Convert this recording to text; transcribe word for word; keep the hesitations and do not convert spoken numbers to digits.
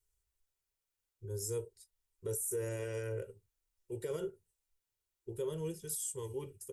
بالظبط. بس آه، وكمان وكمان ويل سميث مش موجود،